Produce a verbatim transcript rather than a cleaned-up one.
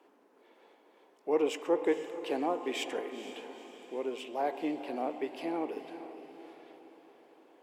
What is crooked cannot be straightened. What is lacking cannot be counted.